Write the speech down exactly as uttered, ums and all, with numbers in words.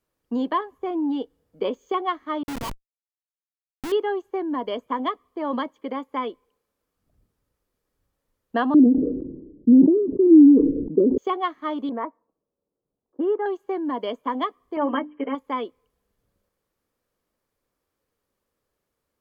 にばん線に列車が入ります。黄色い線まで下がってお待ちください。まもなくにばん線に列車が入ります。黄色い線まで下がってお待ちください。